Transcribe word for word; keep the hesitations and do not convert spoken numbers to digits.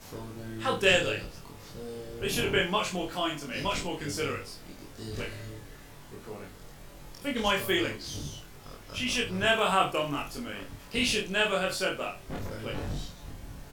How dare they? They should have been much more kind to me, much more considerate. Click. Recording. Think of my feelings. She should never have done that to me. He should never have said that. Click.